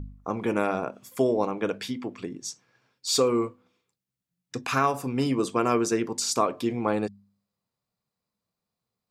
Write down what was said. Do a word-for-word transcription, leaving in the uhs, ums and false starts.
I'm going to fall and I'm going to people please. So the power for me was when I was able to start giving my inner